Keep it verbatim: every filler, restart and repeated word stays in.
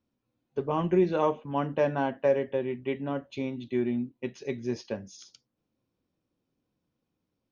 The boundaries of Montana Territory did not change during its existence.